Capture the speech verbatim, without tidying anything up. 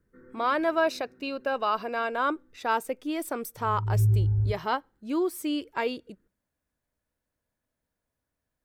मानवशक्तियुतवाहनानां शासकीयसंस्था अस्ति, यः you see I